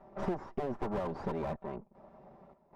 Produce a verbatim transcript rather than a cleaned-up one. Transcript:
Texas is the Rose City, I think.